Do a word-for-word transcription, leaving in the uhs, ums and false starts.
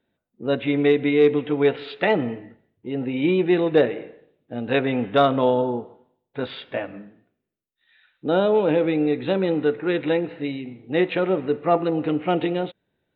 that ye may be able to withstand in the evil day, and having done all, to stand. Now, having examined at great length the nature of the problem confronting us,